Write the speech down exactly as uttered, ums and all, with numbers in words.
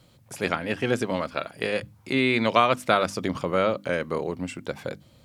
סליחה, אני אתחיל לסיפור מההתחלה. היא נורא רצתה לעשות עם חבר בהורות משותפת.